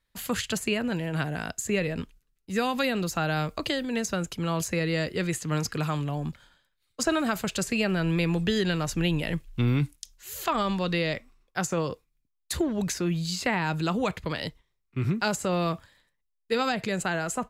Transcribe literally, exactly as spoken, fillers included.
Första scenen i den här serien, jag var ju ändå så här, okej, okay, men det är en svensk kriminalserie, jag visste vad den skulle handla om. Och sen den här första scenen med mobilerna som ringer. Mm. Fan vad det alltså tog så jävla hårt på mig. Mm. Alltså det var verkligen så här, satt